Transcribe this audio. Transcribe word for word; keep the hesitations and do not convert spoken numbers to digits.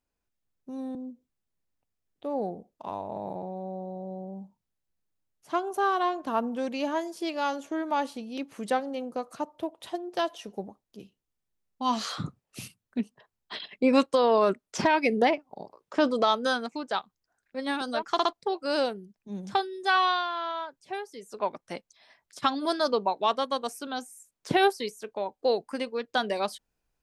음, 또, 어, 상사랑 단둘이 한 시간 술 마시기, 부장님과 카톡 천자 주고받기. 와, 이것도 최악인데? 어, 그래도 나는 후자. 왜냐면은 카톡은 응. 천자 채울 수 있을 것 같아. 장문으로 막 와다다다 쓰면 채울 수 있을 것 같고, 그리고 일단 내가